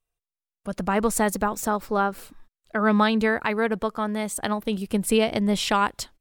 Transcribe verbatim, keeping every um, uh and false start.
what the Bible says about self-love. A reminder, I wrote a book on this. I don't think you can see it in this shot,